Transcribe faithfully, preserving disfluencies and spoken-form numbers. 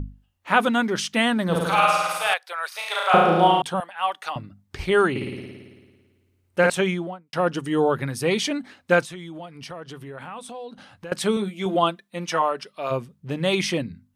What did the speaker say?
have an understanding of cause and effect, and are thinking about the long-term outcome, period. That's who you want in charge of your organization. That's who you want in charge of your household. That's who you want in charge of the nation.